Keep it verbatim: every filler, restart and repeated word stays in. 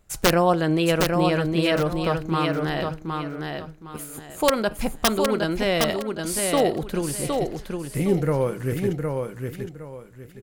spiralen neråt, neråt, neråt, neråt, att man, neråt, att man får de där peppande orden. Det är så otroligt, så otroligt. Det är en bra reflektion.